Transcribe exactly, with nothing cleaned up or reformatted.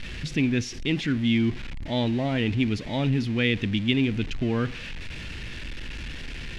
posting this interview online, and he was on his way at the beginning of the tour